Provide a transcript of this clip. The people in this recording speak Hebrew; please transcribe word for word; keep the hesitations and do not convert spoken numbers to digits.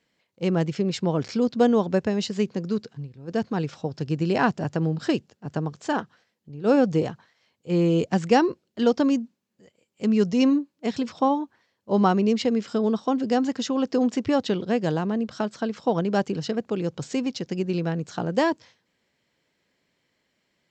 הם מעדיפים לשמור על תלות בנו, הרבה פעמים יש איזו התנגדות, אני לא יודעת מה לבחור, תגידי לי, את, את המומחית, את המרצה, אני לא יודע. אז גם לא תמיד הם יודעים איך לבחור, או מאמינים שהם יבחרו נכון, וגם זה קשור לתאום ציפיות של, רגע, למה אני בכלל צריכה לבחור? אני באתי לשבת פה להיות פסיבית, שתגידי לי מה אני צריכה לדעת,